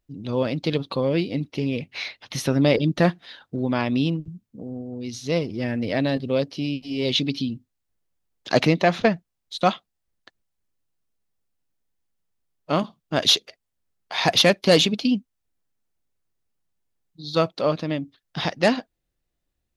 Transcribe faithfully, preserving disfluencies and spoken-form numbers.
اللي هو انت اللي بتقرري انت هتستخدميها امتى ومع مين وازاي. يعني انا دلوقتي جي بي تي اكيد انت عارفاه، صح؟ اه ش- ح- شات جي بي تي. بالظبط، اه تمام. ه- ده